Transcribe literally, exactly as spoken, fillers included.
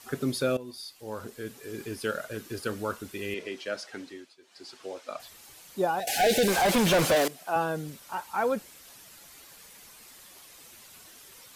market themselves, or is there is there work that the A A H S can do to, to support that? Yeah, I, I can I can jump in. Um, I, I would